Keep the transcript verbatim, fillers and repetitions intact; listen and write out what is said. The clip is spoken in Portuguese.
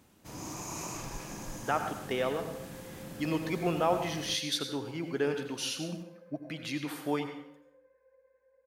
da tutela e no Tribunal de Justiça do Rio Grande do Sul o pedido foi